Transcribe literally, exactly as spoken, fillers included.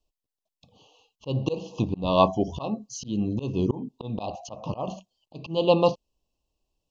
Taddart tebna ɣef uxxam, syin d adrum, mbeɛd d taqrart, akken alamma